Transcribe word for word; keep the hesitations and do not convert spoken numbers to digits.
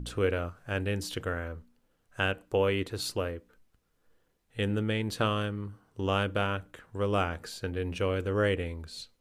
Twitter, and Instagram at Boy You to Sleep. In the meantime, lie back, relax, and enjoy the readings.